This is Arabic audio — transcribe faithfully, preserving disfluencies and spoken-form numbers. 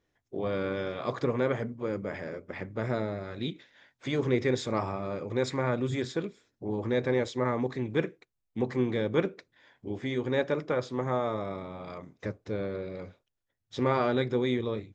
واكتر اغنيه بحب بح- بحبها ليه، في اغنيتين الصراحه، اغنيه اسمها لوز يور سيلف، واغنيه تانية اسمها موكينج بيرد. موكينج بيرد. وفي اغنيه تالتة اسمها كانت اسمها I like the way you lie.